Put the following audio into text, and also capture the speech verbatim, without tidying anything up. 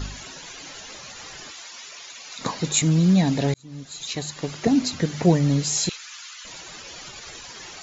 Хочешь меня дразнить? Сейчас как дам тебе больно и сильно.